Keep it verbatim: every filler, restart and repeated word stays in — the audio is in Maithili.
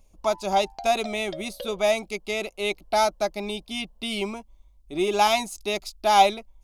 पचहत्तरि मे विश्व बैंक केर एकटा तकनीकी टीम रिलायंस टेक्सटाइल